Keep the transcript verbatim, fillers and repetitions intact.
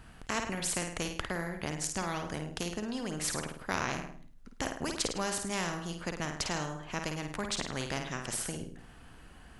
Abner said they purred and snarled and gave a mewing sort of cry, but which it was now he could not tell, having unfortunately been half asleep.